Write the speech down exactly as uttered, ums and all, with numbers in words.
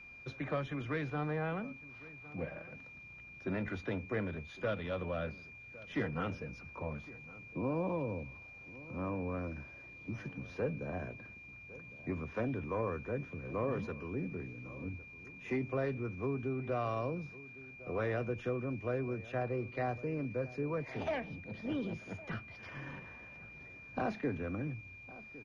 Just because she was raised on the island? Well, it's an interesting primitive study. Otherwise, sheer nonsense, of course. Oh. Well, uh, you shouldn't have said that. You've offended Laura dreadfully. Laura's a believer, you know. She played with voodoo dolls the way other children play with Chatty Cathy and Betsy Witsy. Harry, please stop it. Ask her, Jimmy.